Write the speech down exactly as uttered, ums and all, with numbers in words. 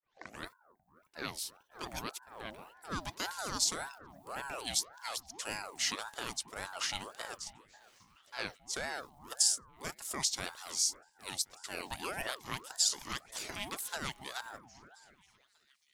Yes, Patrick Conrad. Oh, but that's all, sir. Brandon used the term shitting pants, Brandon shitting pants. Yeah, so, that's not the first time he's used the term, but you're right, I can see, I kind of feel like, yeah.